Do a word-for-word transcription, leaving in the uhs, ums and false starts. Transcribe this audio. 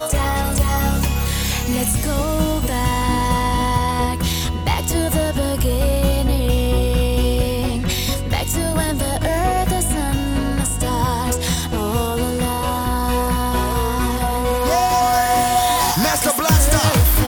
down, down. Let's go back, back to the beginning, back to when the earth, the sun, the stars, all alive. Yeah. Master Blaster.